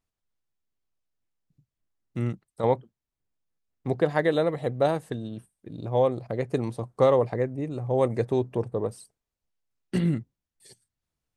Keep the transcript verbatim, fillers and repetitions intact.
امم هو ممكن الحاجة اللي أنا بحبها في ال- اللي هو الحاجات المسكرة والحاجات دي اللي هو الجاتو والتورتة بس.